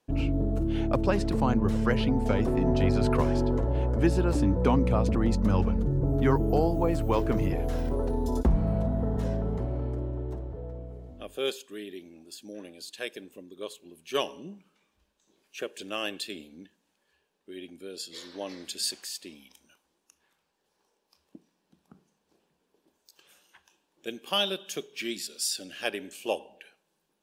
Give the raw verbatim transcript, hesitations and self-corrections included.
a place to find refreshing faith in Jesus Christ. Visit us in Doncaster, East Melbourne. You're always welcome here. Our first reading this morning is taken from the Gospel of John, chapter nineteen, reading verses one to sixteen. Then Pilate took Jesus and had him flogged.